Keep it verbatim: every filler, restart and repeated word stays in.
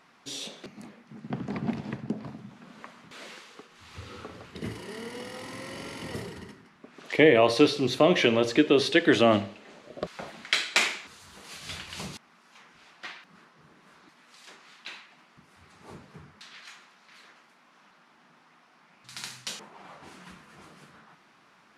Okay, all systems function. Let's get those stickers on.